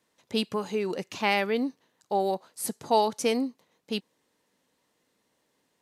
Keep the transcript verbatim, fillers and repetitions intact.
people who are caring or supporting people.